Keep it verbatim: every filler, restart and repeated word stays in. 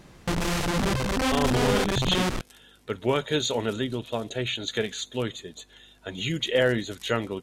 Palm oil is cheap, but workers on illegal plantations get exploited, and huge areas of jungle